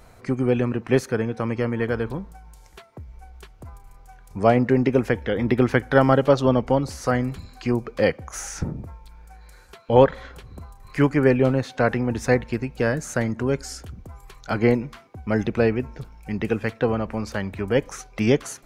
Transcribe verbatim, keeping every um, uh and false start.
Q की value हम replace करेंगे तो हमें क्या मिलेगा, देखो y into integral factor, integral factor हमारे पास one upon sine cube x, और q की वैल्यू हमने स्टार्टिंग में डिसाइड की थी क्या है, sign to x, again multiply with integral factor one upon sine cube x D x,